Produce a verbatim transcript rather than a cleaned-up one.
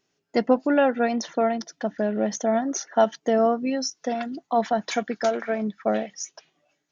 The popular Rainforest Cafe restaurants have the obvious theme of a tropical rainforest.